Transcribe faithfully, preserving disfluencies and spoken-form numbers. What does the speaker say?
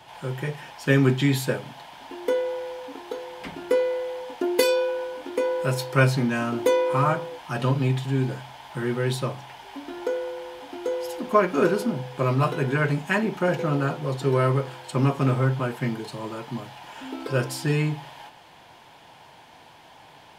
Okay, same with G seven. That's pressing down hard. I don't need to do that. Very, very soft. Still quite good, isn't it? But I'm not exerting any pressure on that whatsoever, so I'm not going to hurt my fingers all that much. That's C.